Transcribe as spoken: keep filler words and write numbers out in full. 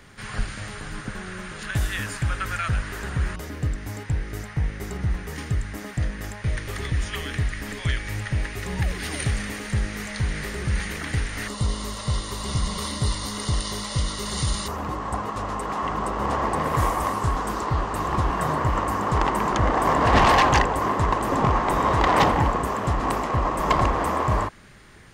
Fajnie jest, chyba damy radę.